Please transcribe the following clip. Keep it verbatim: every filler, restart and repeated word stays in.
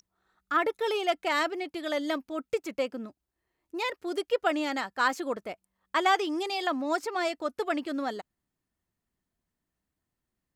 അടുക്കളയിലെ കാബിനറ്റുകളെല്ലാം പൊട്ടിച്ചിട്ടേക്കുന്നു. ഞാൻ പുതുക്കിപ്പണിയാനാ കാശ് കൊടുത്തേ, അല്ലാതെ ഇങ്ങനെയുള്ള മോശമായ കൊത്തുപണിക്കൊന്നുമല്ല!